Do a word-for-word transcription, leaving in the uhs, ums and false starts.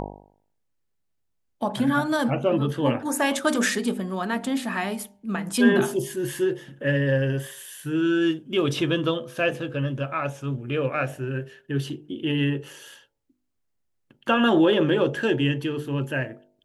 哦，平常那还算不错了。不不塞车就十几分钟啊，那真是还蛮近的。是是是是，呃，十六七分钟，塞车可能得二十五六、二十六七。呃，当然我也没有特别，就是说在